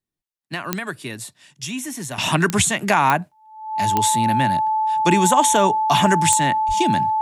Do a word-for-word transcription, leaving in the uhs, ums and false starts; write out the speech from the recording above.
Now, remember, kids, Jesus is one hundred percent God, as we'll see in a minute, but he was also one hundred percent human.